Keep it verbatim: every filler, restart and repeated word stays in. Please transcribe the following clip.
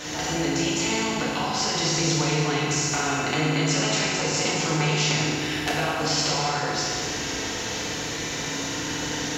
in the detail, but also just these wavelengths, um, and, and so that translates to information about the stars.